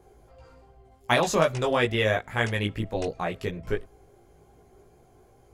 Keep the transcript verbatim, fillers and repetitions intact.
I also have no idea how many people I can put